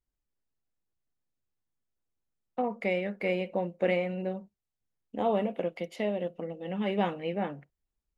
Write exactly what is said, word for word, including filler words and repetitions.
Ok, ok, comprendo. No, bueno, pero qué chévere, por lo menos ahí van, ahí van.